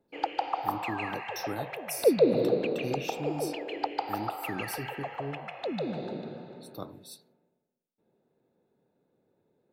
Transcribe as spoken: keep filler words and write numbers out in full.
and to write tracts, interpretations, and philosophical studies.